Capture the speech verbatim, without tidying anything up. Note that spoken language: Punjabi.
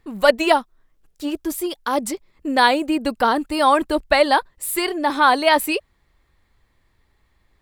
ਵਧੀਆ! ਕੀ ਤੁਸੀਂ ਅੱਜ ਨਾਈ ਦੀ ਦੁਕਾਨ 'ਤੇ ਆਉਣ ਤੋਂ ਪਹਿਲਾਂ ਸਿਰ ਨਹਾ ਲਿਆ ਸੀ?